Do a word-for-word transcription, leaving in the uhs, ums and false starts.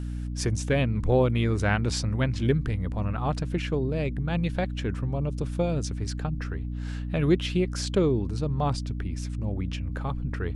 Since then, poor Niels Andersen went limping upon an artificial leg manufactured from one of the firs of his country, and which he extolled as a masterpiece of Norwegian carpentry.